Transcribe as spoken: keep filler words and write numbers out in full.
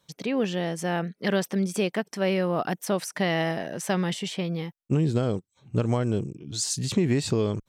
Три уже за ростом детей. Как твое отцовское самоощущение? Ну, не знаю, нормально. С детьми весело.